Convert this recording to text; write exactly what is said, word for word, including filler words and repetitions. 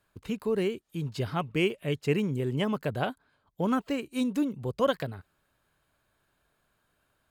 ᱯᱩᱛᱷᱤ ᱠᱚᱨᱮ ᱤᱧ ᱡᱟᱦᱟᱸ ᱵᱮᱼᱟᱹᱭᱪᱟᱹᱨᱤᱧ ᱧᱮᱞᱧᱟᱢ ᱟᱠᱟᱫᱟ ᱚᱱᱟᱛᱮ ᱤᱧ ᱫᱩᱧ ᱵᱚᱛᱚᱨ ᱟᱠᱟᱱᱟ ᱾